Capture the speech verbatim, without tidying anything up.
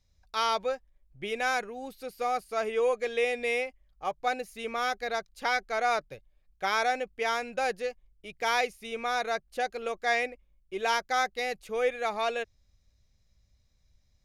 आब बिना रूससँ सहयोग लेने अपन सीमाक रक्षा करत, कारण प्यान्दज इकाइ सीमा रक्षक लोकनि इलाकाकेँ छोड़ि रहल।